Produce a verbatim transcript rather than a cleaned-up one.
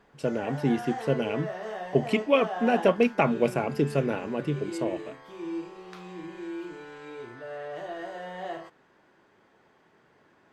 สนามสี่สิบสนามผมคิดว่าน่าจะไม่ต่ำกว่าสามสิบสนามที่ผมสอบอ่ะ